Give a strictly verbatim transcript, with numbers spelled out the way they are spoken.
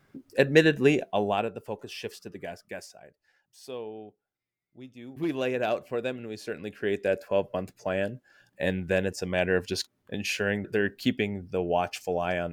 Admittedly, a lot of the focus shifts to the guest guest side. So we do, we lay it out for them, and we certainly create that twelve month plan. And then it's a matter of just ensuring they're keeping the watchful eye on